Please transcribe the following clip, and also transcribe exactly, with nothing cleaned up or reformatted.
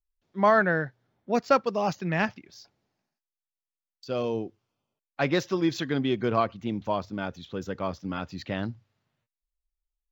Marner, what's up with Austin Matthews? So I guess the Leafs are going to be a good hockey team if Austin Matthews plays like Austin Matthews can.